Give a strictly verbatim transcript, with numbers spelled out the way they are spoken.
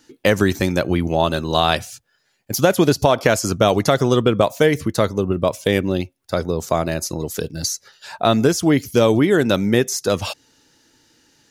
everything that we want in life. And so that's what this podcast is about. We talk a little bit about faith. We talk a little bit about family. We talk a little finance and a little fitness. Um, this week, though, we are in the midst of